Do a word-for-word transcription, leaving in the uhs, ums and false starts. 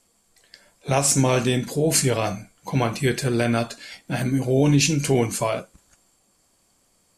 „Lass mal den Profi ran“, kommentierte Lennart in einem ironischen Tonfall.